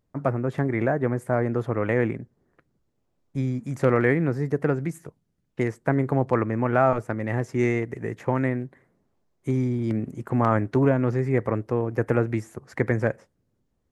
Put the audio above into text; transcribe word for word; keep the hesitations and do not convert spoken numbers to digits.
pasando Shangri-La, yo me estaba viendo Solo Leveling. Y, y Solo Leveling, no sé si ya te lo has visto, que es también como por los mismos lados, también es así de, de, de shonen y, y como aventura, no sé si de pronto ya te lo has visto. ¿Es qué pensás?